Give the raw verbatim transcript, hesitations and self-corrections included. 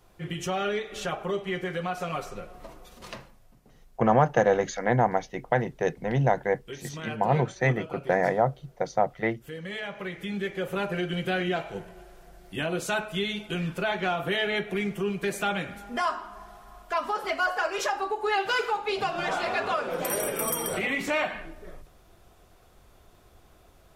În picioare și apropie-te de masa noastră. Kuna materjaliks on enamasti kvaliteetne villakrepp, siis ilma alusseelikuta ja jakita saab kleit. Femeia pretinde că fratele dumitale Iacob i-a lăsat ei întreaga avere printr-un testament. Da, că am fost nevasta lui și am făcut cu el doi copii, domnule judecător. Irise!